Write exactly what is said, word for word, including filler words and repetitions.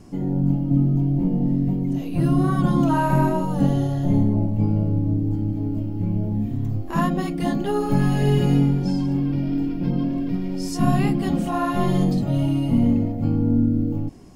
that you won't allow it. I make a noise so you can find me.